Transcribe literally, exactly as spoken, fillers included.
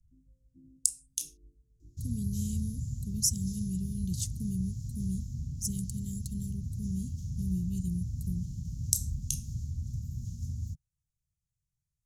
kkumi n'emu kubisaamu emirundi kikumi mu kkumi zenkanankana lukumi mu bibiri mu kkumi.